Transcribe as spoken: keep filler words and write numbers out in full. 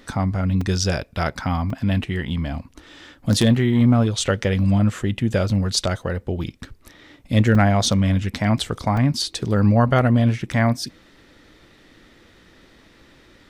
compounding gazette dot com and enter your email. Once you enter your email, you'll start getting one free two thousand word stock write-up a week. Andrew and I also manage accounts for clients. To learn more about our managed accounts,